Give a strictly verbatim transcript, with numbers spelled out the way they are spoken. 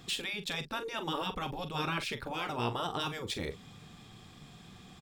શ્રી ચૈતન્ય મહાપ્રભુ દ્વારા શીખવાડવામાં આવ્યું છે.